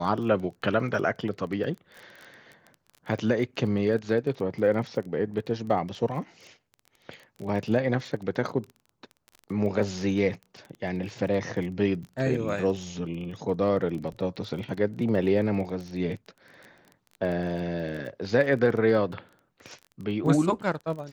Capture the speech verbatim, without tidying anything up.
معلب والكلام ده الأكل طبيعي، هتلاقي الكميات زادت وهتلاقي نفسك بقيت بتشبع بسرعة، وهتلاقي نفسك بتاخد مغذيات. يعني الفراخ، البيض، ايوه ايوه. الرز، الخضار، البطاطس، الحاجات دي مليانة مغذيات. آه زائد الرياضة بيقولوا. والسكر طبعا.